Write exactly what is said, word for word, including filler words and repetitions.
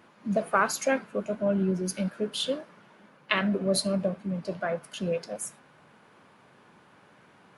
The FastTrack protocol uses encryption and was not documented by its creators.